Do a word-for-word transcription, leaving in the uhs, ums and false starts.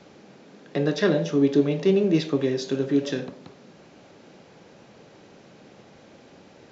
And the challenge will be to maintaining this progress to the future.